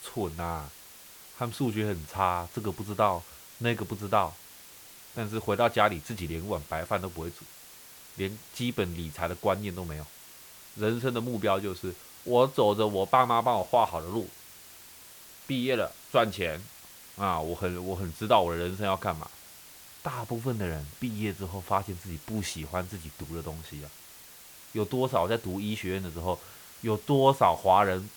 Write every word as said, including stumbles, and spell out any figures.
蠢啊，他们数学很差，这个不知道，那个不知道，但是回到家里自己连碗白饭都不会煮，连基本理财的观念都没有。人生的目标就是我走着我爸妈帮我画好的路，毕业了赚钱啊，我很我很知道我的人生要干嘛。大部分的人毕业之后发现自己不喜欢自己读的东西啊，有多少在读医学院的时候，有多少华人